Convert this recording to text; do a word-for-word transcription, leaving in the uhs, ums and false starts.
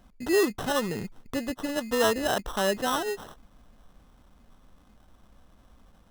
Do tell me, did the King of Barodia apologize?